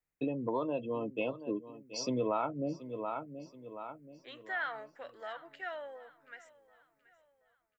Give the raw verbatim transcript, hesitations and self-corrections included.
lembrou, né, de um evento similar, né? Similar, né? Similar, né? Então, co- logo que eu comecei